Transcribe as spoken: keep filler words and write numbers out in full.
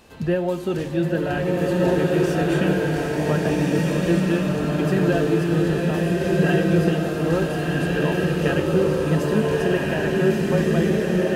They have also reduced the lag in this pocket section, but I never noticed it. It seems that these notes are directly select words instead of characters. You can still select characters, but by